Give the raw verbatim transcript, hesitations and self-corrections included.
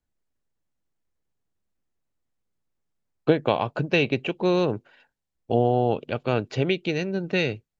그러니까, 아, 근데 이게 조금, 어, 약간 재밌긴 했는데,